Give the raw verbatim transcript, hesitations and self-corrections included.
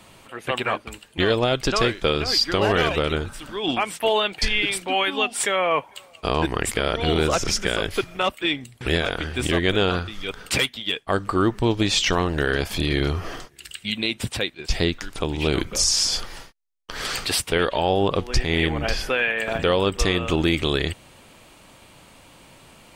For some reason. You're no. allowed to no, take those. No, Don't worry about it. It's the rules. I'm full MPing, boys. Let's go. Oh my it's god, who is I this guy? This up nothing. Yeah, you're gonna... You're taking it. Our group will be stronger if you... You need to take this. Take the loots. Just They're all obtained... They're all obtained the... legally.